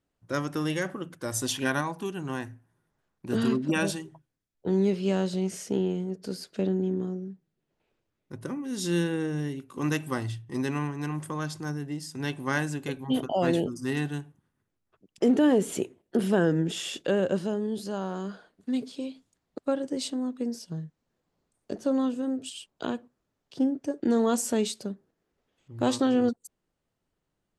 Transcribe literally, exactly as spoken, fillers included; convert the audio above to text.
Estava-te a ligar porque está-se a chegar à altura, não é? Da Ai, tua pá, viagem. a minha viagem, sim, eu estou super animada. Então, mas eh, e onde é que vais? Ainda não, ainda não me falaste nada disso. Onde é que vais? O que é que vão fa- vais Olha, fazer? então é assim, vamos, ah, vamos a. Como é que é? Agora deixa-me lá pensar. Então nós vamos à quinta? Não, à sexta. Eu acho que nós vamos.